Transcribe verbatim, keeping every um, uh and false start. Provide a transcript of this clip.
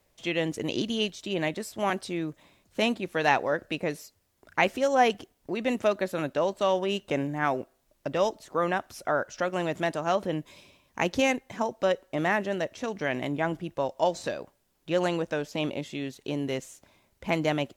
students and A D H D. And I just want to thank you for that work, because I feel like we've been focused on adults all week and how adults, grown-ups are struggling with mental health. And I can't help but imagine that children and young people also dealing with those same issues in this pandemic